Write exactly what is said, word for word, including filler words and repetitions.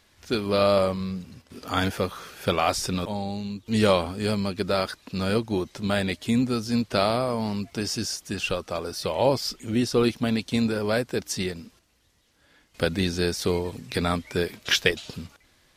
war ähm, einfach verlassen. Und ja, ich habe mir gedacht, naja gut, meine Kinder sind da und das, ist, das schaut alles so aus. Wie soll ich meine Kinder weiterziehen bei diesen sogenannten Städten?